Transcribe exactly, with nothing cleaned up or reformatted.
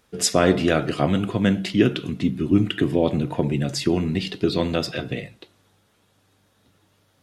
zwei Diagrammen kommentiert und die berühmt gewordene Kombination nicht besonders erwähnt.